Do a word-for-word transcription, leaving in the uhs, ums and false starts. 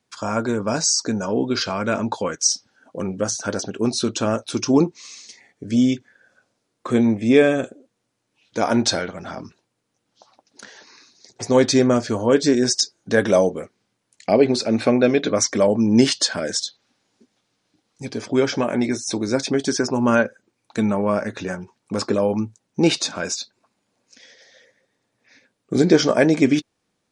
Frage, was genau geschah da am Kreuz? Und was hat das mit uns zu, ta- zu tun? Wie können wir da Anteil dran haben? Das neue Thema für heute ist der Glaube. Aber ich muss anfangen damit, was Glauben nicht heißt. Ich hatte früher schon mal einiges dazu gesagt. Ich möchte es jetzt nochmal genauer erklären, was Glauben nicht heißt. Nun sind ja schon einige wichtige